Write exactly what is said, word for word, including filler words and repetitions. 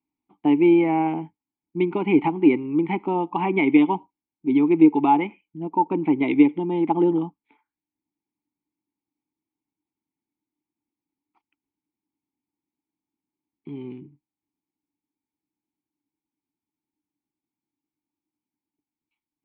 Tại vì à, mình có thể thăng tiến, mình hay có có hay nhảy việc không? Ví dụ cái việc của bà đấy, nó có cần phải nhảy việc nó mới tăng lương được không? Ừ.